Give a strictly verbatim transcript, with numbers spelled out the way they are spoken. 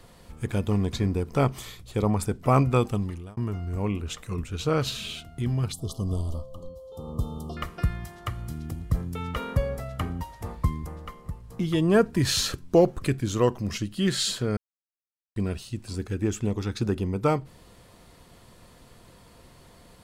εκατόν εξήντα επτά. Χαιρόμαστε πάντα όταν μιλάμε με όλες και όλους εσάς. Είμαστε στον αέρα. Η γενιά της pop και της rock μουσικής την αρχή της δεκαετίας του χίλια εννιακόσια εξήντα και μετά